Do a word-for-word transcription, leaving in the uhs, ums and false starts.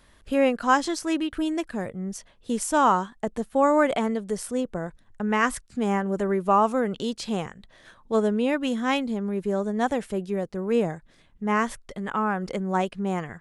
Peering cautiously between the curtains, he saw, at the forward end of the sleeper, a masked man with a revolver in each hand, while the mirror behind him revealed another figure at the rear, masked and armed in like manner.